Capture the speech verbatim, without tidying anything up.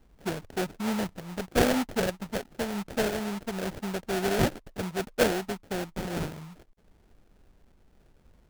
to press unit and the burn tab has some current information that we will left and the old is called burn.